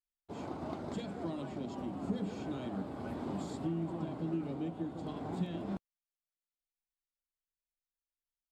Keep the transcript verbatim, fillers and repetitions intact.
Jeff Broniszewski, Chris Schneider, Steve Papolino make your top ten.